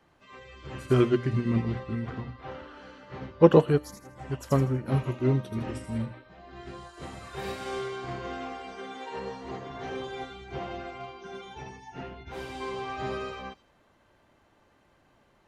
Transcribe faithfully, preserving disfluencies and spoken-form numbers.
Ist ja wirklich niemand durchbringen kann. Oh doch, jetzt, jetzt fangen sie an, verwöhnt ein bisschen.